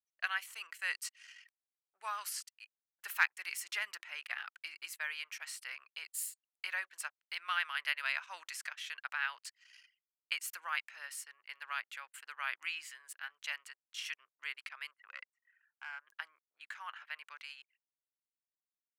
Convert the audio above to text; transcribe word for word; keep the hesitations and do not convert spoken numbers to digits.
And I think that whilst the fact that it's a gender pay gap is very interesting, it's it opens up, in my mind anyway, a whole discussion about it's the right person in the right job for the right reasons, and gender shouldn't really come into it. Um, and you can't have anybody